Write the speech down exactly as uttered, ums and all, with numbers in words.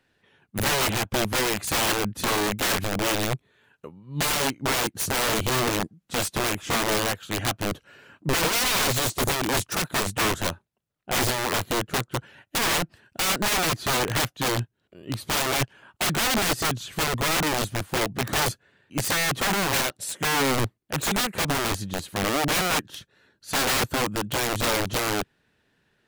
very happy, very excited to go to the wedding. My mate Snowy, he went just to make sure that it actually happened. But I realised just to think it was Trucker's daughter. As a, like a truck driver. Anyway, uh, now I need to have to explain that. I got a message from Guardians before because, you see, you're talking about school. Actually, I got a couple of messages from them, one which said I thought that James Earl Jones